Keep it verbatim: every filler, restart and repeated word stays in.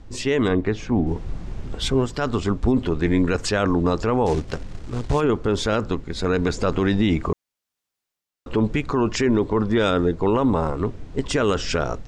insieme anche il suo. Sono stato sul punto di ringraziarlo un'altra volta, ma poi ho pensato che sarebbe stato ridicolo. Ho fatto un piccolo cenno cordiale con la mano e ci ha lasciati.